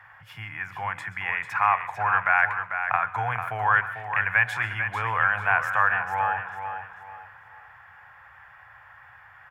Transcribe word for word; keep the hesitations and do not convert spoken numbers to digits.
he is going to be a top quarterback uh, going forward, and eventually he will earn that starting role.